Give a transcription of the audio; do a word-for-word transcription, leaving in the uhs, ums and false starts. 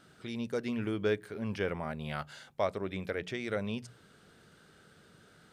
clinică din Lübeck, în Germania. Patru dintre cei răniți